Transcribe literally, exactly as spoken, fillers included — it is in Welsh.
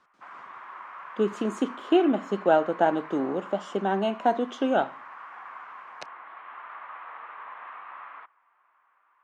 Dwyt ti'n sicr methu gweld o dan y dŵr, felly mae angen cadw trio.